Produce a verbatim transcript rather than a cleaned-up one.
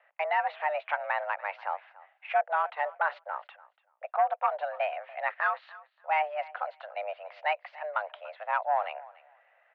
A nervous, highly strung man like myself should not and must not be called upon to live in a house where he is constantly meeting snakes and monkeys without warning.